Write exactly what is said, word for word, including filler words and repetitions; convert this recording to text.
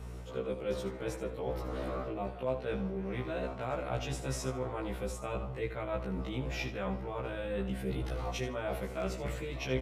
și de prețuri peste tot, la toate bunurile, dar acestea se vor manifesta decalat în timp și de amploare diferită. Cei mai afectați vor fi cei